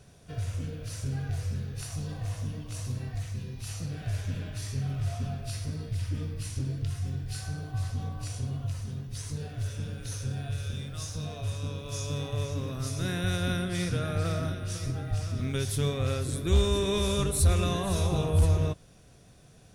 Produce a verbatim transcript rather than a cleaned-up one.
همه میرن به تو از دور سلام